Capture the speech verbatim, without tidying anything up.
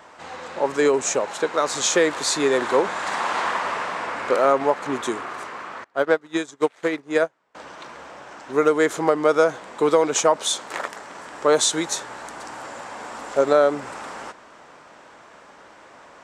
of the old shops. Look, that's a shame to see them go, but um, what can you do? I remember years ago playing here, run away from my mother, go down the shops, buy a sweet, and um,